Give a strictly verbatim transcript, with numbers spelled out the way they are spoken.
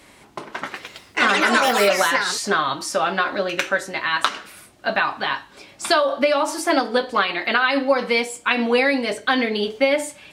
Um, I'm not really a lash snob, so I'm not really the person to ask about that. So they also sent a lip liner, and I wore this, I'm wearing this underneath this,